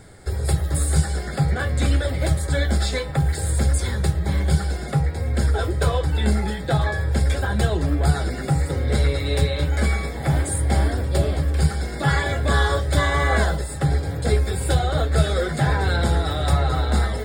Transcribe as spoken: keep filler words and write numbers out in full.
My demon hipster chicks. Tell me, Maddie. I'm talking in the dark, cause I know I'm slick. S L ick. Fireball girls, take the sucker down.